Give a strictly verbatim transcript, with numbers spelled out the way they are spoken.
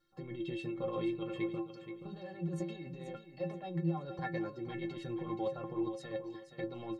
Meditation করো, এই করো, সেই করো। তো দেখা যাইতেছে কি যে এত টাইম কিন্তু আমাদের থাকে না যে মেডিটেশন করবো, তারপর হচ্ছে একদম মন